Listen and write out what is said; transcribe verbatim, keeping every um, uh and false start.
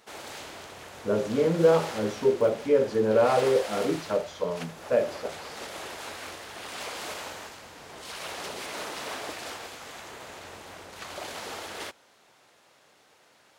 L'azienda ha il suo quartier generale a Richardson, Texas.